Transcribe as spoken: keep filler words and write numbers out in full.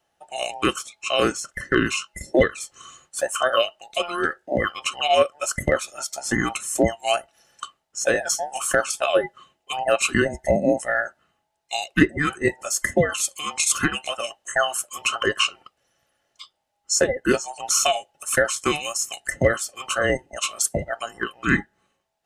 uh, this highest case course. So find out under or determine what this course is designed for my things in the first value, in which you'll go over uh, it in this course and just kind of like a brief introduction. So, as you can see, the first thing is the course intro, which is what we're going to do.